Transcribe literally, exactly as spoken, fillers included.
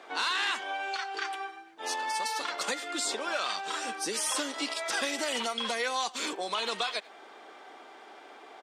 ああさっさと回復しろよ。絶賛息絶え絶えなんだよお前のバカ。